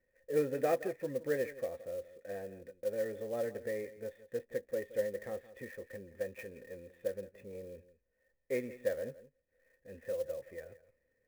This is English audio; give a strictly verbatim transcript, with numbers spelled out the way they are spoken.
It was adopted from the British process, and there was a lot of debate. This this took place during the Constitutional Convention in seventeen eighty-seven in Philadelphia.